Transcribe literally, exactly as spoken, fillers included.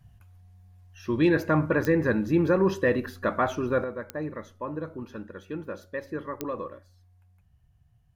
Sovint estan presents enzims al·lostèrics capaços de detectar i respondre a concentracions d'espècies reguladores.